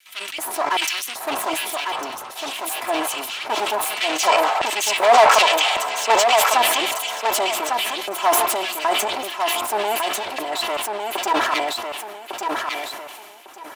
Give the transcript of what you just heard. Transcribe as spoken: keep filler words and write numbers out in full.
Bis zu eintausendfünfhundert können Sie eventuell zunächst dem Hammer